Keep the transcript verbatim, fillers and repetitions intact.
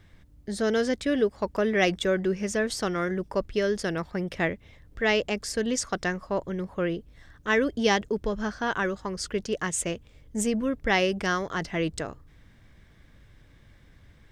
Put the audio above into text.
জনজাতীয় লোকসকল ৰাজ্যৰ দুহেজাৰ চনৰ লোকপিয়ল জনসংখ্যাৰ প্ৰায় একচল্লিছ শতাংশ অনুসৰি আৰু ইয়াত উপভাষা আৰু সংস্কৃতি আছে যিবোৰ প্ৰায়ে গাঁও আধাৰিত।